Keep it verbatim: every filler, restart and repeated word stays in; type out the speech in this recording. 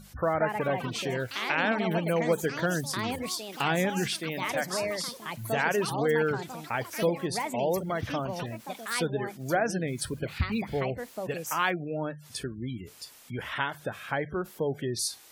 product, product that I can share. I don't, I don't even know what their currency is. I understand Texas. I understand that Texas. Is that is where I focus all of my content so that it resonates with the people that I want to read it. You have to hyper-focus